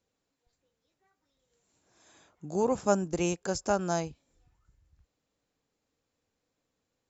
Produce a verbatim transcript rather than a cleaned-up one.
гуров андрей костанай